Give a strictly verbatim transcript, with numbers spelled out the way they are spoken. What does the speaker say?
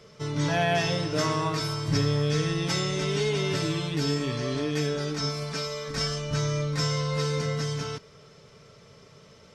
made of tears.